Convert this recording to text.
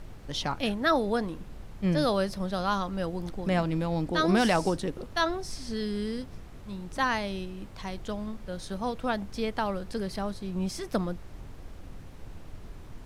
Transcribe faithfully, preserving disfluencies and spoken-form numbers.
的 shock。哎、欸，那我问你，嗯、这个我从小到大没有问过你。没有，你没有问过，我没有聊过这个。当时你在台中的时候，突然接到了这个消息，你是怎么